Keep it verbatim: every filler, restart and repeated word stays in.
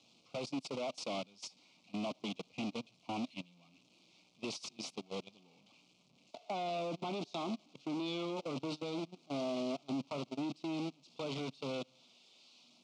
presence of outsiders, and not be dependent on anyone. This is the word of the Lord. Uh, my name's Tom. If you're new or visiting, uh, I'm part of the lead team. It's a pleasure to